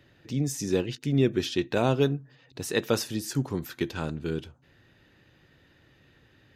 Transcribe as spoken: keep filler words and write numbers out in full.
Der Dienst dieser Richtlinie besteht darin, dass etwas für die Zukunft getan wird.